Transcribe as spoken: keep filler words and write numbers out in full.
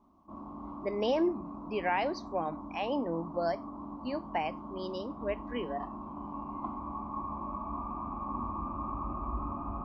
The name derives from Ainu word "Qupeth" meaning "red river".